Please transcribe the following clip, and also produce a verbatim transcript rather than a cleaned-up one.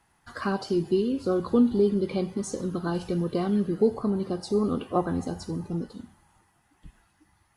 K T W soll grundlegende Kenntnisse im Bereich der modernen Bürokommunikation und -organisation vermitteln.